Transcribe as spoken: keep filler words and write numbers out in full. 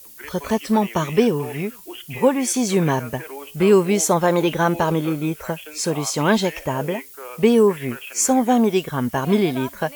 Traitement par Beovu, brolucizumab. Beovu cent vingt milligrammes par millilitre, solution injectable. Beovu cent vingt milligrammes par millilitre,